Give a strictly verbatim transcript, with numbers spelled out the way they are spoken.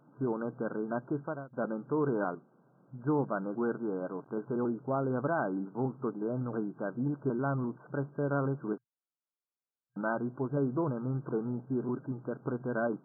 terrena che farà da mentore al giovane guerriero Teseo, il quale avrà il volto di Henry Cavill, che Lanuz presterà le sue mani Poseidone, mentre Mickey Rourke interpreterà il